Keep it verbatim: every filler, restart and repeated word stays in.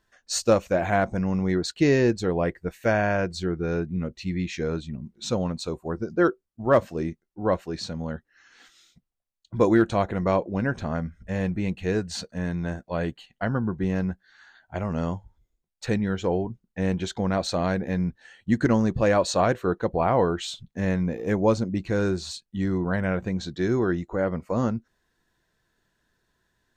stuff that happened when we was kids, or like the fads or the, you know, T V shows, you know, so on and so forth. They're roughly, roughly similar. But we were talking about wintertime and being kids. And like, I remember being, I don't know, ten years old and just going outside, and you could only play outside for a couple hours. And it wasn't because you ran out of things to do or you quit having fun.